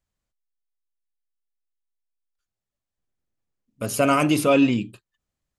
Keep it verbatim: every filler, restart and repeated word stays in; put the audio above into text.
بس انا عندي سؤال ليك.